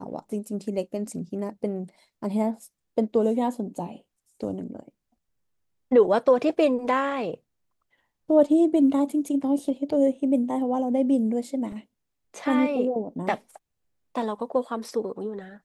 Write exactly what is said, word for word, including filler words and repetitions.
อะจริงๆทีเล็กเป็นสิ่งที่น่าเป็นอันที่น่าเป็นตัวเลือกที่น่าสนใจตัวหนึ่งเลยหรือว่าตัวที่บินได้ ตัวที่บินได้จริงๆต้องคิดให้ตัวที่บินได้เพราะว่าเราได้บินด้วยใช่ไหมมันใช่มีประโยชน์นะแต่แต่เราก็กลัวความสูงอยู่นะ